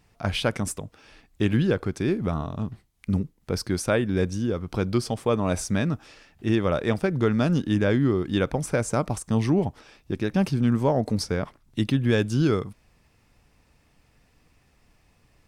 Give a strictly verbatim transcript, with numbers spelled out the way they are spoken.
à chaque instant. Et lui, à côté, ben non, parce que ça, il l'a dit à peu près deux cents fois dans la semaine. Et voilà. Et en fait, Goldman, il a, eu, euh, il a pensé à ça parce qu'un jour, il y a quelqu'un qui est venu le voir en concert et qui lui a dit... Euh,